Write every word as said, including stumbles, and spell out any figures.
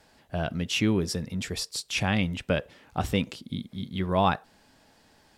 uh, matures and interests change. But I think y- you're right.